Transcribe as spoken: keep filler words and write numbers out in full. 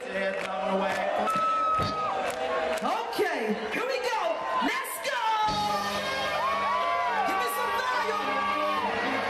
Okay, here we go. Let's go. Give me some volume.